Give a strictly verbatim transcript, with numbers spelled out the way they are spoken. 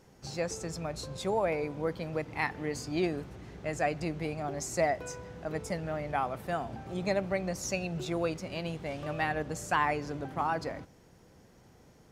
Just as much joy working with at-risk youth as I do being on a set of a ten million dollar film. You're going to bring the same joy to anything, no matter the size of the project.